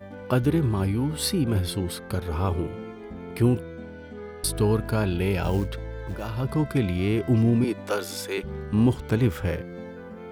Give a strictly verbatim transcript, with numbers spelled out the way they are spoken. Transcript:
कदरे मायूसी महसूस कर रहा हूँ, क्यों स्टोर का लेआउट ग्राहकों के लिए उमूमी तर्ज से मुख्तलिफ है।